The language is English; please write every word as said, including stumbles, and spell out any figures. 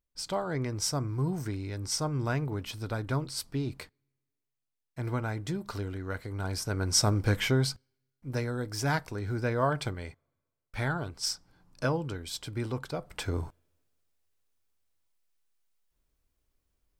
starring in some movie in some language that I don't speak. And when I do clearly recognize them in some pictures, they are exactly who they are to me. Parents, elders to be looked up to.